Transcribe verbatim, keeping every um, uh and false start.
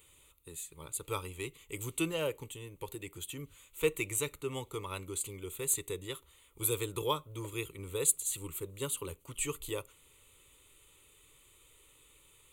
et voilà, ça peut arriver, et que vous tenez à continuer de porter des costumes, faites exactement comme Ryan Gosling le fait, c'est-à-dire, vous avez le droit d'ouvrir une veste si vous le faites bien sur la couture qu'il y a